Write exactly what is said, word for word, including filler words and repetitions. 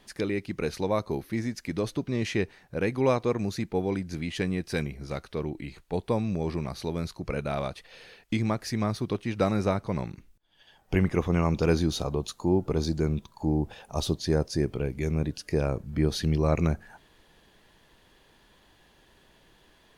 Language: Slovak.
lieky pre Slovákov fyzicky dostupnejšie, regulátor musí povoliť zvýšenie ceny, za ktorú ich potom môžu na Slovensku predávať. Ich maximá sú totiž dané zákonom. Pri mikrofóne mám Tereziu Sadocku, prezidentku Asociácie pre generické a biosimilárne